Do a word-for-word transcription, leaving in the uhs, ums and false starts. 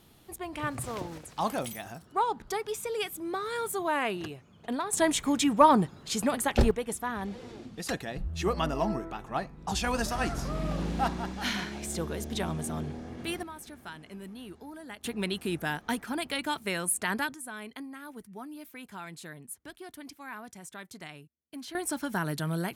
It's been cancelled. I'll go and get her. Rob, don't be silly, it's miles away. And last time she called you Ron. She's not exactly your biggest fan. It's okay. She won't mind the long route back, right? I'll show her the sights. He's still got his pyjamas on. Be the master of fun in the new all-electric Mini Cooper. Iconic go-kart feels, standout design, and now with one-year free car insurance. Book your twenty-four hour test drive today. Insurance offer valid on electric